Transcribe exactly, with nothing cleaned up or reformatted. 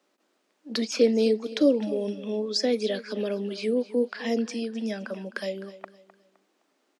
Dukeneye gutora umuntu uzagirira akamaro mu gihugu kandi w'inyangamugayo.